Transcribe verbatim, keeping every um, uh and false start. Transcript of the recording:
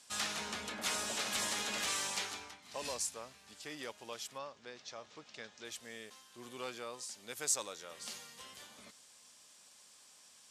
Talas'ta dikey yapılaşma ve çarpık kentleşmeyi durduracağız, nefes alacağız.